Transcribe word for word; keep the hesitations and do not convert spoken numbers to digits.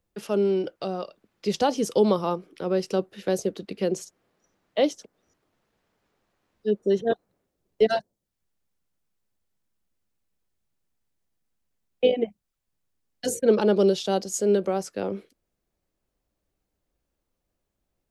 von, äh, die Stadt hieß Omaha, aber ich glaube, ich weiß nicht, ob du die kennst. Echt? Witzig, ja. Ja, nee, nee. Das ist in einem anderen Bundesstaat, das ist in Nebraska.